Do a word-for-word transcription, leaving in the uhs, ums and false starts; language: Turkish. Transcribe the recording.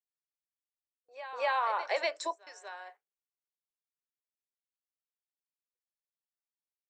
Ya, Ya, evet, evet, çok çok güzel. güzel.